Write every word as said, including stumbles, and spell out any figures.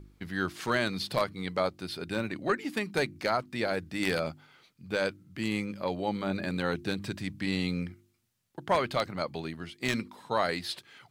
of your friends talking about this identity. Where do you think they got the idea that being a woman and their identity being, we're probably talking about believers, in Christ,